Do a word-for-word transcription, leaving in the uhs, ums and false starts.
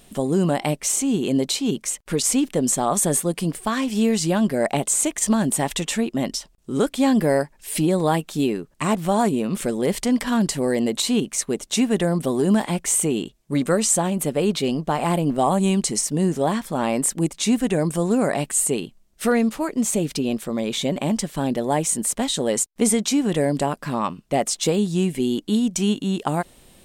Voluma X C in the cheeks perceived themselves as looking five years younger at six months after treatment. Look younger, feel like you. Add volume for lift and contour in the cheeks with Juvederm Voluma X C. Reverse signs of aging by adding volume to smooth laugh lines with Juvederm Volure X C. For important safety information and to find a licensed specialist, visit Juvederm dot com. That's J U V E D E R